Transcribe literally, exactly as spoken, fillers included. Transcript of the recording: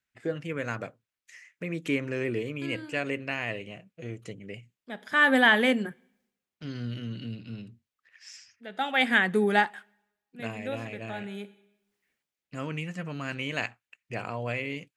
เครื่องที่เวลาแบบไม่มีเกมเลย หรือไม่มีเน็ตก็เล่นได้ อะไรเงี้ย เออ เจ๋งดี แบบฆ่าเวลาเล่นน่ะ อืม ๆ ๆ ๆ เดี๋ยวต้องไปหาดูแล้ว ใน ได้ Windows สิบเอ็ด ตอนๆ นี้ ๆ งั้นวันนี้น่าจะประมาณนี้แหละ เดี๋ยวเอาไว้